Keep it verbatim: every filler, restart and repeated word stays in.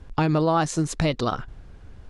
I'm a licensed peddler.